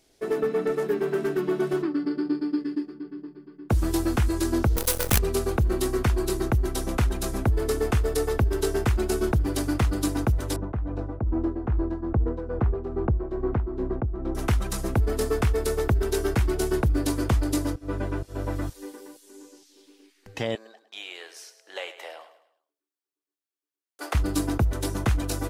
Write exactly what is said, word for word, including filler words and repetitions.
Ten years later.